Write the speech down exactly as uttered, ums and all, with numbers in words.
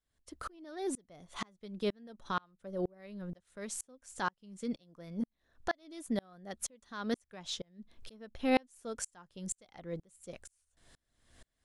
to Queen Elizabeth has been given the palm for the wearing of the first silk stockings in England, but it is known that Sir Thomas Gresham gave a pair of silk stockings to Edward the Sixth.